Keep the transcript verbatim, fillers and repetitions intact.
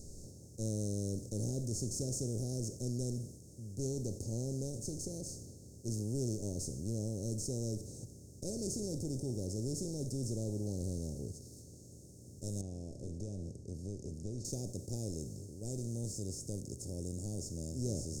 and, and have the success that it has, and then build upon that success is really awesome, you know? And so, like, and they seem like pretty cool guys. Like, they seem like dudes that I would want to hang out with. And, uh, again, if, it, if they shot the pilot, writing most of the stuff, it's all in-house, man. Yeah. It's just,